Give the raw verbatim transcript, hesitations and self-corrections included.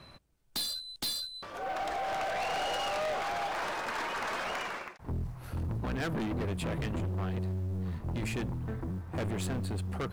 Whenever you get a check engine light, you should have your senses perk